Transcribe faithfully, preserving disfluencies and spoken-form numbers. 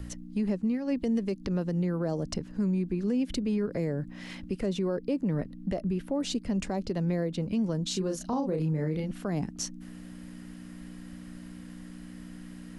You have nearly been the victim of a near relative whom you believe to be your heir, because you are ignorant that before she contracted a marriage in England, she was already married in France.